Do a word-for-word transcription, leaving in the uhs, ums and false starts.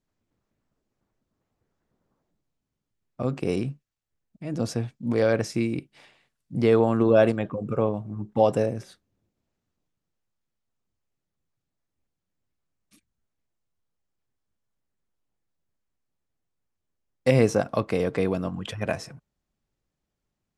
Ok, entonces voy a ver si llego a un lugar y me compro un pote de eso. Es esa. Ok, ok, bueno, muchas gracias.